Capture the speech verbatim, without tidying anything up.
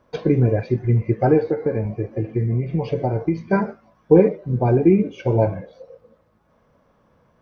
Una de las primeras y principales referentes del feminismo separatista fue Valerie Solanas.